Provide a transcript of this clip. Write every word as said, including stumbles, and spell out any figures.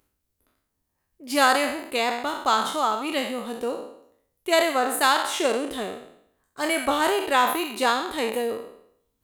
જ્યારે હું કેબમાં પાછો આવી રહ્યો હતો ત્યારે વરસાદ શરૂ થયો અને ભારે ટ્રાફિક જામ થઈ ગયો.